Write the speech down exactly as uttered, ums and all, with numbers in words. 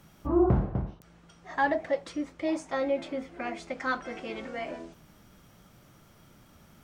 How to put toothpaste on your toothbrush the complicated way.